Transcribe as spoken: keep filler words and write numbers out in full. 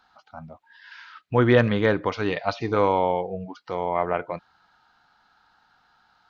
mostrando. Muy bien, Miguel. Pues oye, ha sido un gusto hablar contigo.